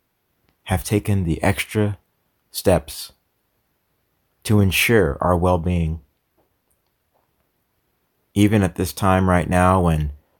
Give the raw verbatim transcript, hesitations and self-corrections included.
have taken the extra steps to ensure our well-being. Even at this time right now when